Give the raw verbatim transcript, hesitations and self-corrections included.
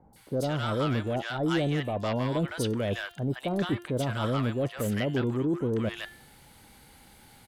पिक्चरां हांवें म्हज्या आई आनी बाबा वांगडाच पळयल्यात आनी कांय पिक्चरां हांवें म्हज्या फ्रेंडा बरोबरूय पळयल्यात.